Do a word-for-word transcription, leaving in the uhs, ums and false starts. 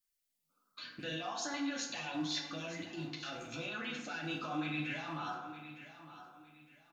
The Los Angeles Times called it a very funny comedy drama.